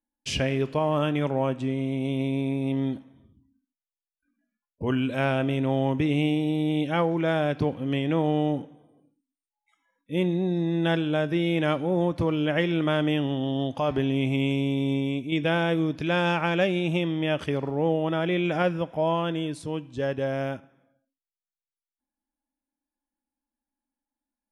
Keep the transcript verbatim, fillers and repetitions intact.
الشيطان الرجيم قل آمنوا به أو لا تؤمنوا إن الذين أوتوا العلم من قبله إذا يتلى عليهم يخرون للأذقان سجدا